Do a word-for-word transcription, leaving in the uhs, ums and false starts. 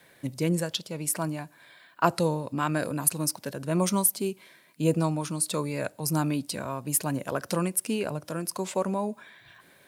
v deň začatia vyslania. A to máme na Slovensku teda dve možnosti. Jednou možnosťou je oznámiť vyslanie elektronicky, elektronickou formou.